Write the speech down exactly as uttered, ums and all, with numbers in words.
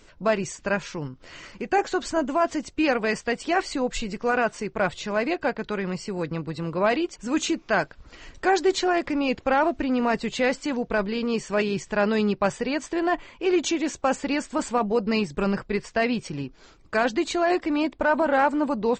Борис Страшун. Итак, собственно, двадцать первая статья Всеобщей декларации прав человека, о которой мы сегодня будем говорить, звучит так. Каждый человек имеет право принимать участие в управлении своей страной непосредственно или через посредство свободно избранных представителей. Каждый человек имеет право равного доступа